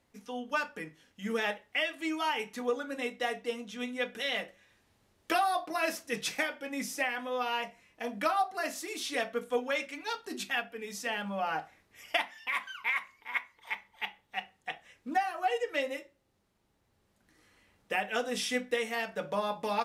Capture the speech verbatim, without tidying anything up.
lethal weapon. You had every right to eliminate that danger in your path. God bless the Japanese samurai, and God bless Sea Shepherd for waking up the Japanese samurai. Now, wait a minute. That other ship they have, the Barbark,